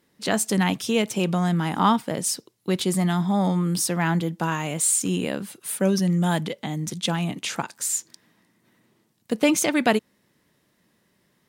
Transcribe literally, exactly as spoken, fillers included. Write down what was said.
just an IKEA table in my office, which is in a home surrounded by a sea of frozen mud and giant trucks. But thanks to everybody